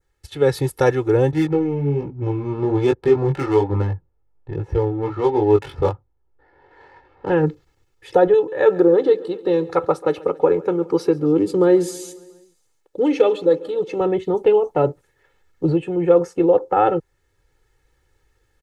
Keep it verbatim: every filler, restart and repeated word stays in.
Se tivesse um estádio grande, não, não, não ia ter muito jogo, né? Ia ser algum jogo ou outro só. É, o estádio é grande aqui, tem capacidade para quarenta mil torcedores, mas com os jogos daqui, ultimamente não tem lotado. Os últimos jogos que lotaram,